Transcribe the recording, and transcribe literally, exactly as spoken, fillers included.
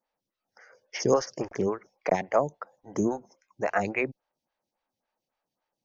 Shows include CatDog, Doug the Angry